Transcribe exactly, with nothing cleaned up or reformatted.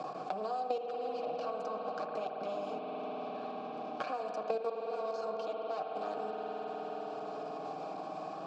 แต่หน้าเด็กก็ยังเห็นทำตัวปกติดีใครจะไปรู้ว่าเขาคิดแบบนั้น